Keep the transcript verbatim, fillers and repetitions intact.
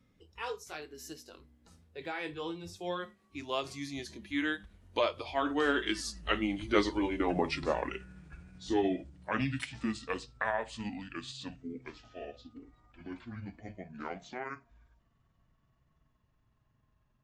outside of the system. The guy I'm building this for, he loves using his computer, but the hardware is, I mean, he doesn't really know much about it. So I need to keep this as absolutely as simple as possible. Am I putting the pump on the outside?